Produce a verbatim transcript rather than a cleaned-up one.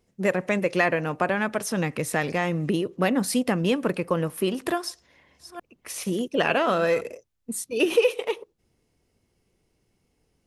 De repente, claro, no, para una persona que salga en vivo, bueno, sí, también, porque con los filtros, sí, claro, eh, sí,